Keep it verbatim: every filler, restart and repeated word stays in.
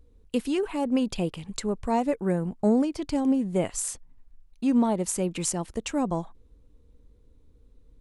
If you had me taken to a private room only to tell me this, you might have saved yourself the trouble.